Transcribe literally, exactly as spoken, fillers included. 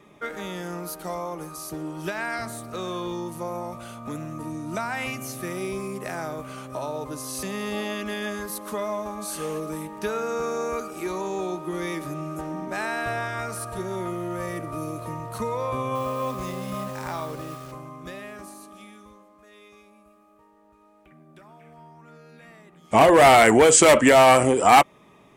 Call it's the last of all. When the lights fade out, all the sinners crawl. So they dug your grave and the masquerade will come calling out at the mess you made. Don't wanna let you. All right, what's up, y'all? I